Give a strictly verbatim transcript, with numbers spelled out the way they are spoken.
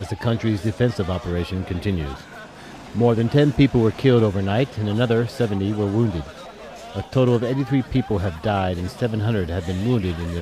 as the country's defensive operation continues. More than ten people were killed overnight and another seventy were wounded. A total of eighty-three people have died and seven hundred have been wounded in the